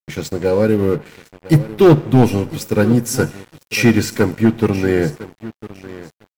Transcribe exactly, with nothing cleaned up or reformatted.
сейчас наговариваю, и тот должен распространиться через компьютерные